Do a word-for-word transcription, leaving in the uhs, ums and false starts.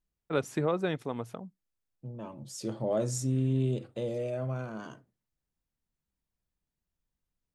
Ela, cirrose é uma inflamação? Não, cirrose é uma